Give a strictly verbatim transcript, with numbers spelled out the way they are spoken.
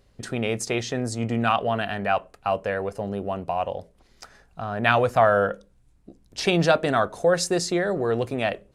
between aid stations, you do not want to end up out there with only one bottle. Uh, now with our change up in our course this year, we're looking at